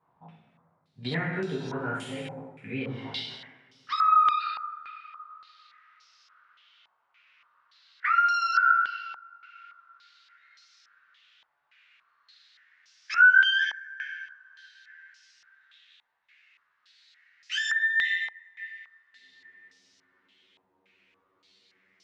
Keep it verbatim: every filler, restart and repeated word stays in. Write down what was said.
Bien peu de gros insectes, lui.